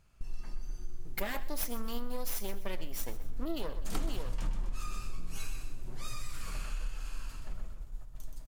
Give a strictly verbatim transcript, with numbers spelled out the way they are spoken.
Gatos y niños siempre dicen, mío, mío.